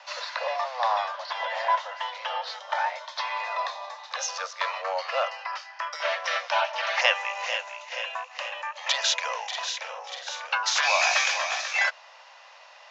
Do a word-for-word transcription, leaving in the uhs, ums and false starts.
Just go along with whatever feels right to you. This is just getting warmed up. Heavy, heavy, heavy, heavy. Disco, disco, disco. Slide, slide.